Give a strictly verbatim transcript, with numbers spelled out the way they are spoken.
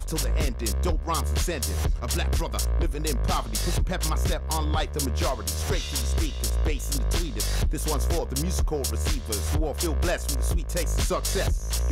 till the ending. Dope rhymes ascending. A black brother living in poverty, pushing pep in my step, unlike the majority. Straight to the speakers, bass in the tweeters. This one's for the musical receivers who all feel blessed from the sweet taste of success.